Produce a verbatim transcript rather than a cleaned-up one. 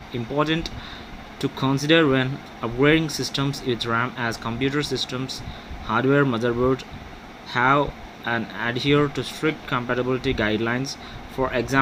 important to consider when upgrading systems with RAM, as computer systems, hardware, motherboard have and adhere to strict compatibility guidelines. For example,